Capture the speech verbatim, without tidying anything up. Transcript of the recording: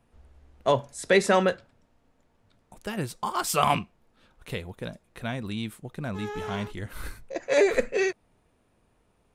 Oh, space helmet. Oh, that is awesome. Okay, what can I can I leave? What can I leave behind here?